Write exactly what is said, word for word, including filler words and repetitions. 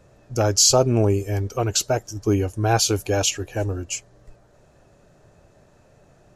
Died suddenly and unexpectedly of massive gastric hemorrhage.